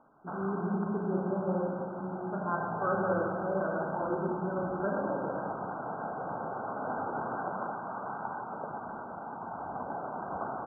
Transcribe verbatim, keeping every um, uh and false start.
We need to get in it perhaps further there, or even really critical there.